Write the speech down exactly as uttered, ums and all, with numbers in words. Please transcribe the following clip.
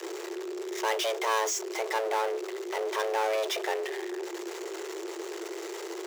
fajitas, tekkadon, and tandoori chicken.